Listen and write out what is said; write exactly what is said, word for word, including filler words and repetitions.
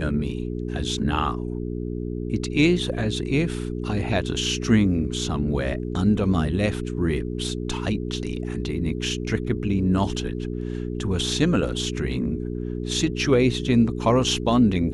me as now. It is as if I had a string somewhere under my left ribs tightly and inextricably knotted to a similar string situated in the corresponding